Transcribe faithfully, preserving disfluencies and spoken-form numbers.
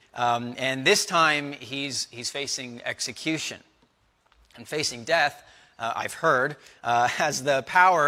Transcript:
Um, and this time, he's, he's facing execution. And facing death, uh, I've heard, uh, has the power